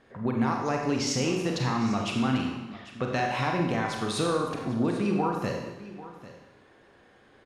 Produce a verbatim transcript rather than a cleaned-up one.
would not likely save the town much money, but that having gas reserved would be worth it.